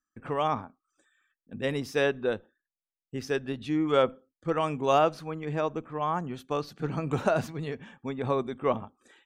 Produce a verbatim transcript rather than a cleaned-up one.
the Quran. And then he said, uh, he said, did you uh, put on gloves when you held the Quran? You're supposed to put on gloves when you when you hold the Quran.